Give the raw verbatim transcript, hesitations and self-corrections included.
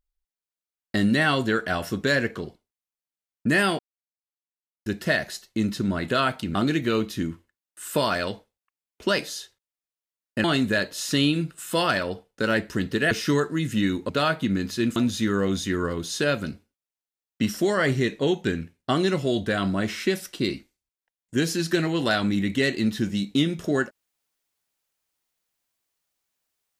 And now they're alphabetical. Now, the text into my document. I'm going to go to File, Place, and find that same file that I printed out. A short review of documents in one thousand seven. Before I hit Open, I'm going to hold down my Shift key. This is going to allow me to get into the Import